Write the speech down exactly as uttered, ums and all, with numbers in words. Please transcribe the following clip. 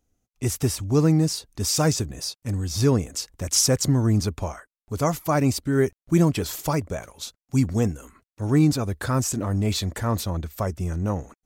It's this willingness, decisiveness, and resilience that sets Marines apart. With our fighting spirit, we don't just fight battles, we win them. Marines are the constant our nation counts on to fight the unknown.